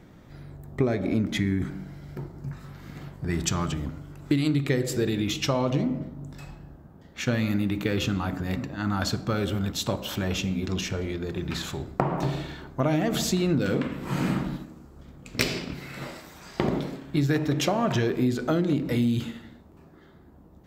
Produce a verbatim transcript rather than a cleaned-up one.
plug into the charging. It indicates that it is charging, showing an indication like that, and I suppose when it stops flashing it'll show you that it is full. What I have seen though is that the charger is only a